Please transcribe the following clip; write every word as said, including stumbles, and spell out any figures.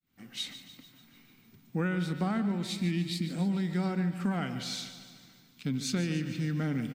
Whereas the Bible speaks, the only God in Christ can save humanity.